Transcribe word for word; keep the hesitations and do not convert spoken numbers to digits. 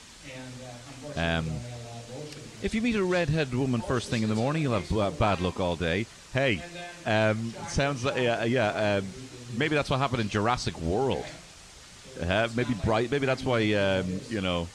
Um, if you meet a red-headed woman first thing in the morning, you'll have uh, bad luck all day. Hey, um, sounds like uh, yeah. Uh, maybe that's what happened in Jurassic World. Uh, maybe bright. Maybe that's why um, you know.